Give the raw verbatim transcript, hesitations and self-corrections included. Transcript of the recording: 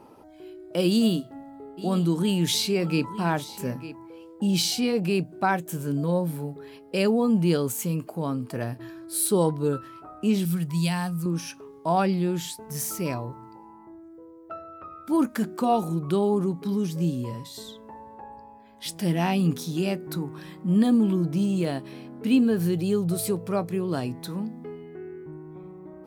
Aí onde o rio chega e parte, e chega e parte de novo, é onde ele se encontra, sob esverdeados olhos de céu. Porque corre o Douro pelos dias. Estará inquieto na melodia primaveril do seu próprio leito?